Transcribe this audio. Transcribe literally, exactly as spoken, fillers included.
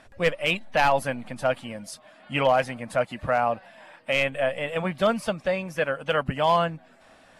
We have eight thousand Kentuckians utilizing Kentucky Proud, and, uh, and and we've done some things that are that are beyond